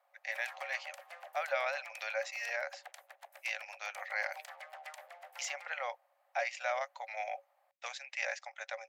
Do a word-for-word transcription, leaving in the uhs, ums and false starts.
en el colegio, hablaba del mundo de las ideas y del mundo de lo real. Y siempre lo aislaba como dos entidades completamente